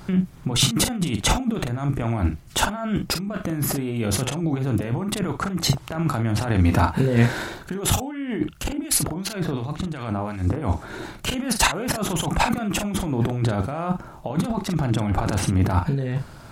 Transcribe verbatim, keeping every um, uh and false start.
뭐 신천지, 청도 대남병원, 천안 줌바댄스에 이어서 전국에서 네 번째로 큰 집단 감염 사례입니다. 네. 그리고 서울 케이비에스 본사에서도 확진자가 나왔는데요. 케이비에스 자회사 소속 파견 청소 노동자가 어제 확진 판정을 받았습니다. 네.